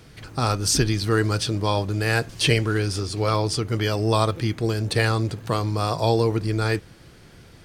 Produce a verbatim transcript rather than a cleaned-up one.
Uh, the city's very much involved in that. Chamber is as well. So there's going to be a lot of people in town from uh, all over the United